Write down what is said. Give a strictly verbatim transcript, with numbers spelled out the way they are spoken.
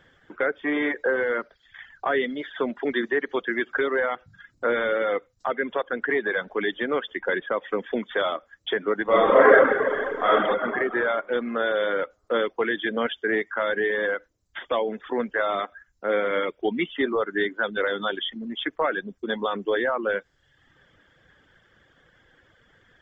Educației a emis un punct de vedere potrivit căruia avem toată încrederea în colegii noștri care se află în funcția centrelor de valoare. Avem toată încrederea în colegii noștri care stau în fruntea comisiilor de examene raionale și municipale. Nu punem la îndoială